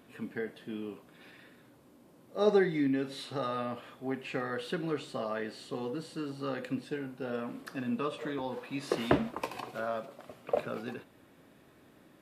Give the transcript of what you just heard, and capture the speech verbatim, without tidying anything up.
compared to other units uh, which are similar size. So this is uh, considered uh, an industrial P C uh, because it